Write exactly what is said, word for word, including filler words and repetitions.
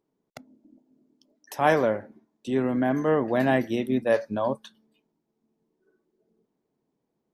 Tyler, do you remember when I gave you that note?